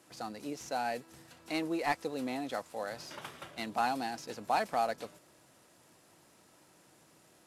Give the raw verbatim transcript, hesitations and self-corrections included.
on the east side, and we actively manage our forests, and biomass is a byproduct of